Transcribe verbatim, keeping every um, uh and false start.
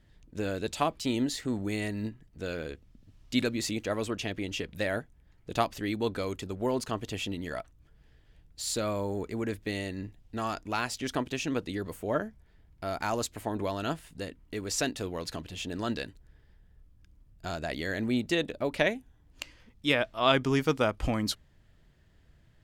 The the top teams who win the D W C, Drivers World Championship there, the top three will go to the Worlds competition in Europe. So it would have been not last year's competition, but the year before. Uh, Alice performed well enough that it was sent to the Worlds competition in London uh, that year, and we did okay. Yeah, I believe at that point,